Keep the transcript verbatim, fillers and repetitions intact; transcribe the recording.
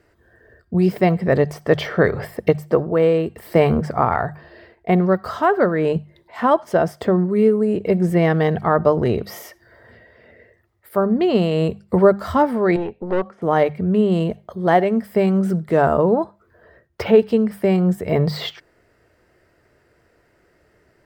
We think that it's the truth. It's the way things are. And recovery helps us to really examine our beliefs. For me, recovery looks like me letting things go, taking things in stride.